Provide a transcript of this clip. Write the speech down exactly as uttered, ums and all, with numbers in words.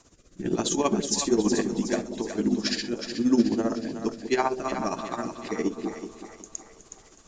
Nella sua versione di gatto peluche, Luna è doppiata da Han Kay.